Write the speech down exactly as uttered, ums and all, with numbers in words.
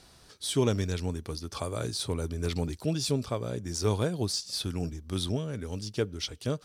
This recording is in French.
sur l'aménagement des postes de travail, sur l'aménagement des conditions de travail, des horaires aussi, selon les besoins et les handicaps de chacun.